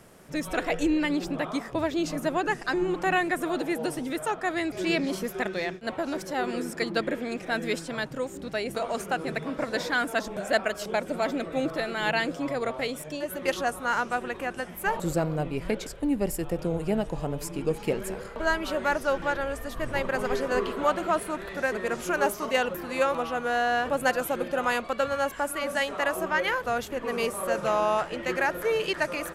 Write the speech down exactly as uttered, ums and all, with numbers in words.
To jest trochę inna niż na takich poważniejszych zawodach, a mimo ta ranga zawodów jest dosyć wysoka, więc przyjemnie się startuje. Na pewno chciałam uzyskać dobry wynik na dwieście metrów. Tutaj jest to ostatnia tak naprawdę szansa, żeby zebrać bardzo ważne punkty na ranking europejski. Jestem pierwszy raz na ambach w lekkiej atletyce. Zuzanna Wiecheć z Uniwersytetu Jana Kochanowskiego w Kielcach. Podoba mi się bardzo, uważam, że jest to świetna impreza właśnie dla takich młodych osób, które dopiero przyszły na studia lub studiują. Możemy poznać osoby, które mają podobne do nas pasje i zainteresowania. To świetne miejsce do integracji i takiej